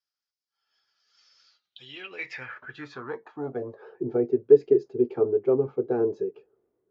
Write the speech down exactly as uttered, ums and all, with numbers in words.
A year later, producer Rick Rubin invited Biscuits to become the drummer for Danzig.